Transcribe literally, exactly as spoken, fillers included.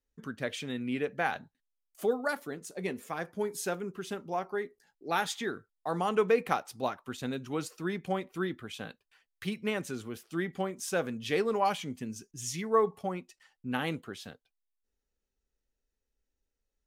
protection and need it bad. For reference, again, five point seven percent block rate. Last year, Armando Bacot's block percentage was three point three percent. Pete Nance's was three point seven. Jalen Washington's zero point nine percent.